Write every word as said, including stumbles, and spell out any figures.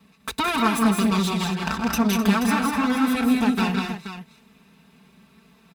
Kto je vlastne ten Ježiš? O čom je kauza okolo jeho firmy Peter?